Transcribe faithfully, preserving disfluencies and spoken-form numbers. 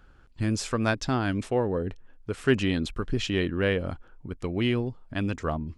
Hence from that time forward the Phrygians propitiate Rhea with the wheel and the drum.